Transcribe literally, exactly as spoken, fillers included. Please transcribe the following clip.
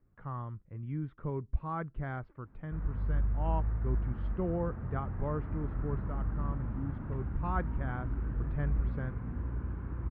com and use code podcast for ten percent off. Go to store dot barstool sports dot com and use code podcast for ten percent